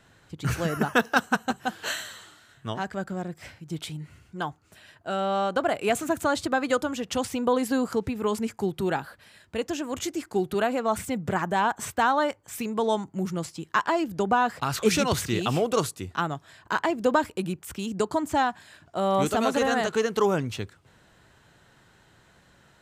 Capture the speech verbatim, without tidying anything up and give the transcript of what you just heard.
Číslo jedna. No. Akvakvark Dečín. No. Uh, dobre, ja som sa chcela ešte baviť o tom, že čo symbolizujú chlpy v rôznych kultúrach. Pretože v určitých kultúrach je vlastne brada stále symbolom mužnosti. A aj v dobách a skúsenosti a múdrosti. Áno. A aj v dobách egyptských. Dokonca uh, jo, tam samozrejme... Je ten, takový ten trúhelníček.